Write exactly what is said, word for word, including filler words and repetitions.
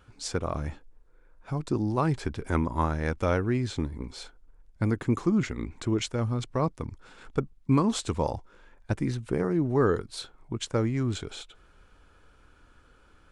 said I, how delighted am I at thy reasonings, and the conclusion to which thou hast brought them, but most of all at these very words which thou usest.